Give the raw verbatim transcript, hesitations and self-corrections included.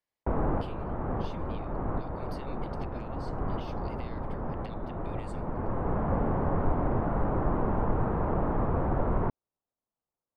King Shimyu welcomed him into the palace and shortly thereafter adopted Buddhism.